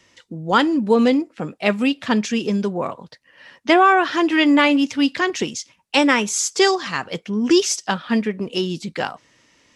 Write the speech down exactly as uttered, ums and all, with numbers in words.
One woman from every country in the world. There are one hundred ninety-three countries, and I still have at least one hundred eighty to go.